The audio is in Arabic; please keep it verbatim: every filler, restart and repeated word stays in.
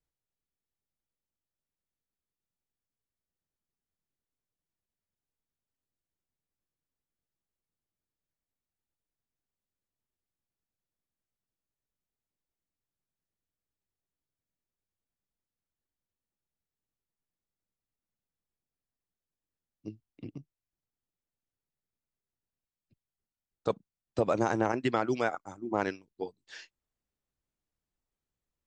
م- م. طب طب انا انا عندي معلومه معلومه عن النقطه دي.